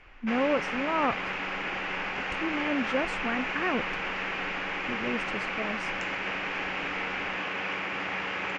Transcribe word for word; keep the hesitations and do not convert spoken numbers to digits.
No, it's locked. The two men just went out. He raised his fist.